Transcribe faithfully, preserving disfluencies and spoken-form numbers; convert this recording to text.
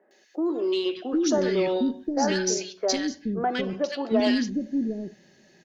conill, costelló, salsitxes, menús de pollets.